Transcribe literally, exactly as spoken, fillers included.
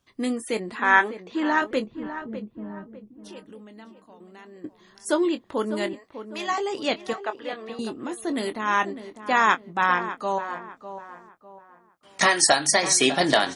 หนึ่งเส้นทางที่ลาวเป็นเขตลุ่มแม่น้ำของนั้นทรงฤทธิ์ผลเงินมีรายละเอียดเกี่ยวกับเรื่องนี้มาเสนอทานจากบางกอกท่านสอนไส้ศรีพันดอน